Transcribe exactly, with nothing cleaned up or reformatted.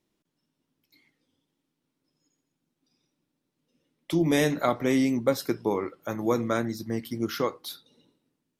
Two men are playing basketball and one man is making a shot.